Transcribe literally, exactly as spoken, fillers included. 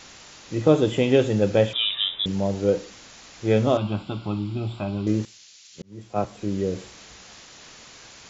Because the changes in the benchmark are moderate, we have not adjusted for the new salaries in these past three years.